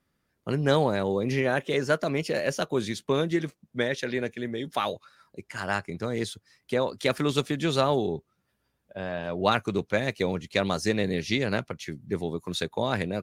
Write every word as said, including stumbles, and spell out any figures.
Falei, não, é, o Engine Arc é exatamente essa coisa, expande, ele mexe ali naquele meio, pau. Aí, caraca, então é isso. Que é, que é a filosofia de usar o, é, o arco do pé, que é onde que armazena energia, né, para te devolver quando você corre, né,